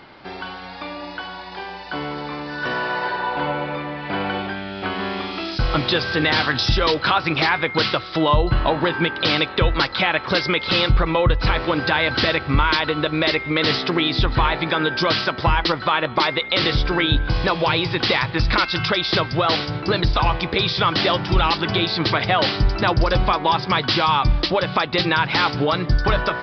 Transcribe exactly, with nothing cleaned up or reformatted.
I'm just an average Joe, causing havoc with the flow. A rhythmic anecdote, my cataclysmic hand. Promote a type one diabetic mind in the medic ministry. Surviving on the drug supply provided by the industry. Now why is it that this concentration of wealth limits the occupation I'm dealt to an obligation for health? Now what if I lost my job? What if I did not have one? What if the